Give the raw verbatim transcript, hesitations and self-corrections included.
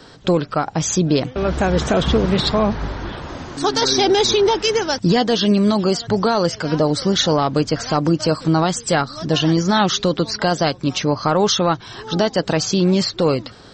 только о себе. Я даже немного испугалась, когда услышала об этих событиях в новостях. Даже не знаю, что тут сказать. Ничего хорошего ждать от России не стоит.